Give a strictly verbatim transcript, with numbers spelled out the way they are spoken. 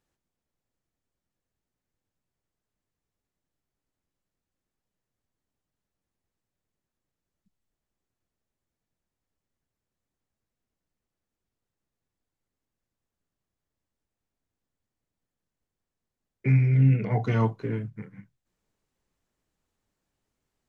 Hmm, oke oke.